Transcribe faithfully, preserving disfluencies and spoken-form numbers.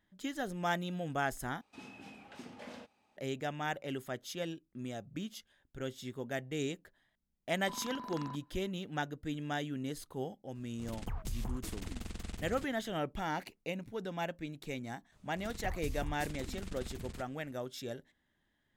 Jesus mani Mombasa e higa mar elufu achiel mia abich prochiko gadek en achiel kuom gikeni mag piny ma UNESCO omiyo ji duto. Nairobi National Park en puodho mar piny Kenya mane ochak e higa mar mia achiel prochiko prang'wen gauchiel.